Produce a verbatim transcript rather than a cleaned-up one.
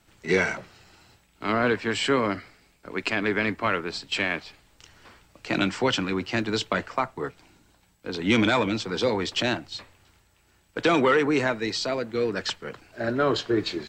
Yeah. All right, if you're sure. But we can't leave any part of this to chance. Well, Ken, unfortunately, we can't do this by clockwork. There's a human element, so there's always chance. But don't worry, we have the solid gold expert. And no speeches.